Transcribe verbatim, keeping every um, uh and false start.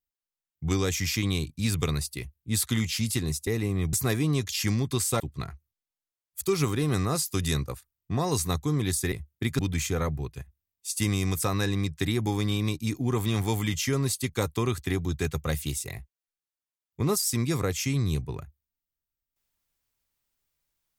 Было ощущение избранности, исключительности, или прикосновения к чему-то сопутно. В то же время нас, студентов, мало знакомили с прикладом будущей работы, с теми эмоциональными требованиями и уровнем вовлеченности, которых требует эта профессия. У нас в семье врачей не было.